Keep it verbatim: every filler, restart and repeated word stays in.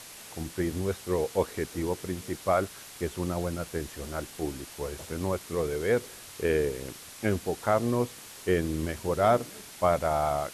cumplir nuestro objetivo principal, que es una buena atención al público. Este es nuestro deber, eh, enfocarnos en mejorar para